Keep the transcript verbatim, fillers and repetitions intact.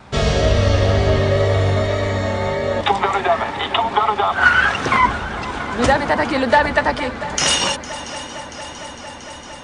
Tourne vers le dame, il tourne vers le dame. Le dame est attaqué, le dame est attaqué.